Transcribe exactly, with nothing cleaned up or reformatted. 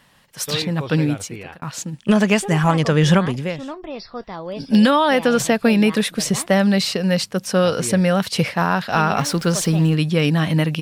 Je to strašně naplňující, je to krásný. No tak jasně, hlavně to víš robiť, vieš. No, ale je to zase jako jiný trošku systém, než, než to, co jsem měla v Čechách a, a jsou to zase jiný lidi a jiná energie.